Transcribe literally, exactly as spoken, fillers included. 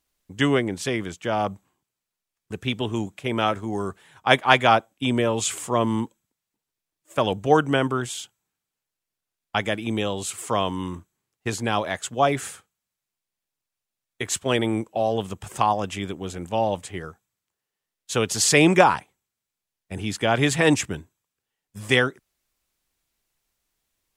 doing and save his job. The people who came out who were, I, I got emails from fellow board members. I got emails from his now ex-wife explaining all of the pathology that was involved here. So it's the same guy, and he's got his henchmen. There,